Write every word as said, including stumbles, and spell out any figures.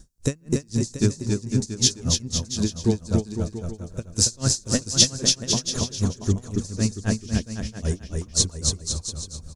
Then it is the the